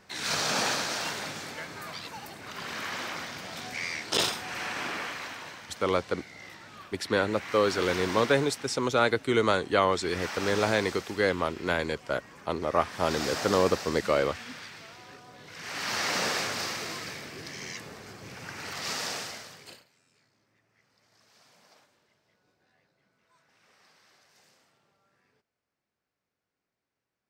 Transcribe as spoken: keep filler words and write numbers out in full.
Että miksi me anna toiselle, niin mä oon tehnyt sitten semmoisen aika kylmän jaon siihen, että me en lähde niinku tukemaan näin, että anna rahaa, niin että no otapa me kaiva.